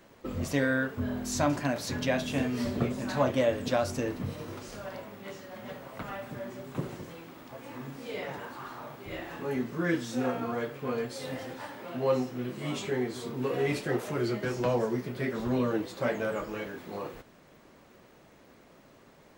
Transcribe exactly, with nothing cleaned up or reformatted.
Is there some kind of suggestion until I get it adjusted? Well, your bridge is not in the right place. One, the E string is the E string foot is a bit lower. We can take a ruler and tighten that up later if you want.